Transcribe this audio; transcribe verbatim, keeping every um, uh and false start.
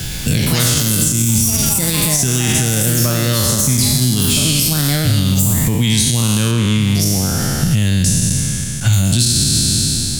their questions seem silly to everybody else. It seems foolish. Um, but we just want to know you more. And uh, just